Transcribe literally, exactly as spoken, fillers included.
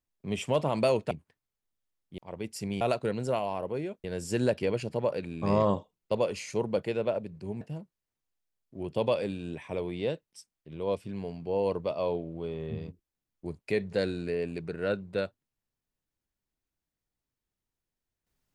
مش مطعم بقى وبتاع، عربيه سمين. لا لا، كنا بننزل على العربيه، ينزل لك يا باشا طبق ال... اه. طبق الشوربه كده بقى بالدهون بتاعها، وطبق الحلويات اللي هو فيه الممبار بقى و... والكبده اللي اللي بالرده.